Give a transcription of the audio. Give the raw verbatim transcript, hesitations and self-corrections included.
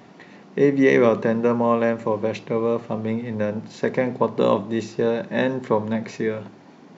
A V A will tender more land for vegetable farming in the second quarter of this year and from next year